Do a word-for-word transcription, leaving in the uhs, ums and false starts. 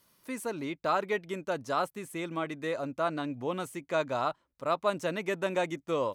ಆಫೀಸಲ್ಲಿ ಟಾರ್ಗೆಟ್ಗಿಂತ ಜಾಸ್ತಿ ಸೇಲ್ ಮಾಡಿದ್ದೆ ಅಂತ ನಂಗ್ ಬೋನಸ್ ಸಿಕ್ಕಾಗ ಪ್ರಪಂಚನೇ ಗೆದ್ದಂಗಾಗಿತ್ತು.